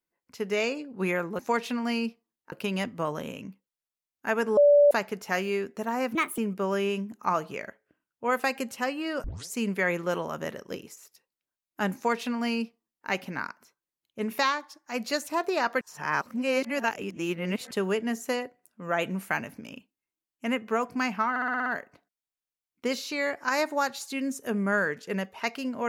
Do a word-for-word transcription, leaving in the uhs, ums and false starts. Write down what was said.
Today, we are fortunately looking at bullying. I would love if I could tell you that I have not seen bullying all year, or if I could tell you I've seen very little of it at least. Unfortunately, I cannot. In fact, I just had the opportunity to witness it right in front of me, and it broke my heart. This year, I have watched students emerge in a pecking order